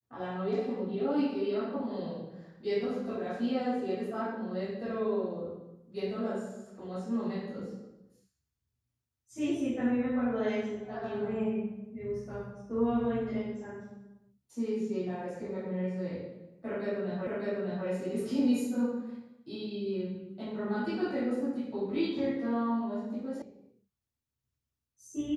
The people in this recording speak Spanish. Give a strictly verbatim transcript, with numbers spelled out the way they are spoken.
a la novia que murió y que iban como viendo fotografías y él estaba como dentro viendo las, como esos momentos. Sí, sí, también me acuerdo de ese, también Ajá. me, me gustó, estuvo interesante. Sí, sí, la verdad es que Black Mirror es de, creo que es los mejores, creo que es las mejores series que he visto. Y en romántico, ¿te gusta tipo Bridgerton o ese tipo de series? Sí,